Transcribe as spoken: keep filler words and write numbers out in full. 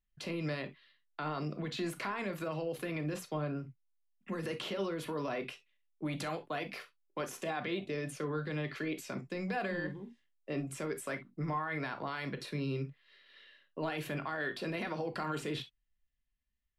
entertainment, um, which is kind of the whole thing in this one, where the killers were like, we don't like what Stab eight did, so we're going to create something better. Mm-hmm. And so it's like marring that line between life and art. And they have a whole conversation